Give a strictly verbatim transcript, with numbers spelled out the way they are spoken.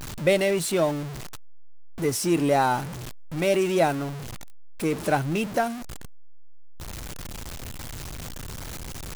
Venevisión decirle a Meridiano que transmita